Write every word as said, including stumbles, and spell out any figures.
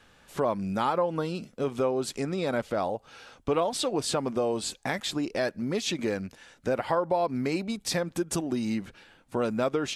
from not only of those in the N F L, but also with some of those actually at Michigan that Harbaugh may be tempted to leave for another